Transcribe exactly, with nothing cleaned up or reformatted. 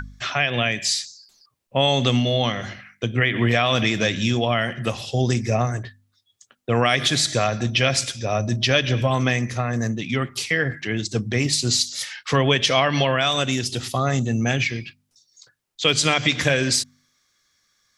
highlights all the more the great reality that you are the holy God, the righteous God, the just God, the judge of all mankind, and that your character is the basis for which our morality is defined and measured. So it's not because